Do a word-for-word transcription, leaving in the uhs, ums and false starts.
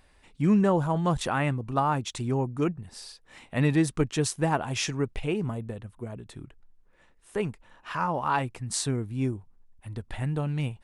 You know how much I am obliged to your goodness, and it is but just that I should repay my debt of gratitude. Think how I can serve you, and depend on me.